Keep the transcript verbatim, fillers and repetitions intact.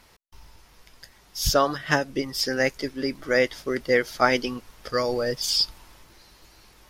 Some have been selectively bred for their fighting prowess.